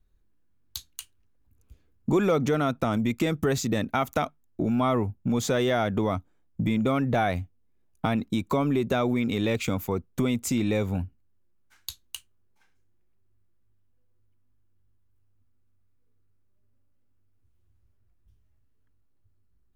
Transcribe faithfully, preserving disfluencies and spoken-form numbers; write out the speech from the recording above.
Goodluck Jonathan became president after Umaru Musa Yar'Adua bin don die, and e come later win election for twenty eleven.